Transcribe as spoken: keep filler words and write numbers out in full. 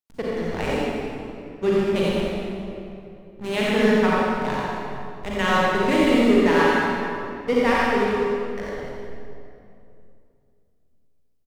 Thật vậy, good thing. The emperor talked that. And now the good news is that this actually